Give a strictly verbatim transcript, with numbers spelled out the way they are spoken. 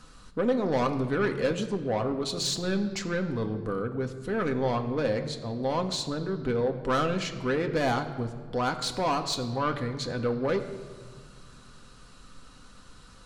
Running along the very edge of the water was a slim, trim little bird with fairly long legs, a long, slender bill, brownish gray back with black spots and markings, and a white